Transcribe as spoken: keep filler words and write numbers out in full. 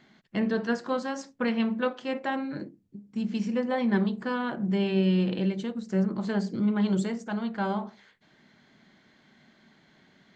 Entre otras cosas, por ejemplo, ¿qué tan difícil es la dinámica de el hecho de que ustedes, o sea, me imagino ustedes están ubicados